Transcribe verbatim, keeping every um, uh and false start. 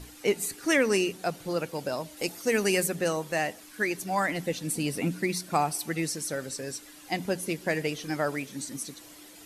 It's clearly a political bill. It clearly is a bill that creates more inefficiencies, increased costs, reduces services, and puts the accreditation of our regions institutions